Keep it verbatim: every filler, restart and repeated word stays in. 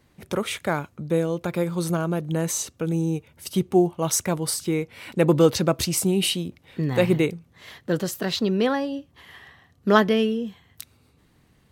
Troška byl, tak jak ho známe dnes, plný vtipu, laskavosti, nebo byl třeba přísnější ne. tehdy? Byl to strašně milej, mladej,